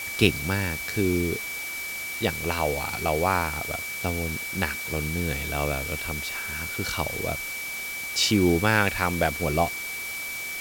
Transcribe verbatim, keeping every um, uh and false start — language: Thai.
เก่งมากคืออย่างเราอะเราว่าแบบเราหนักเราเหนื่อยเราแบบเราทำช้าคือเขาแบบชิลมากทำแบบหัวเราะ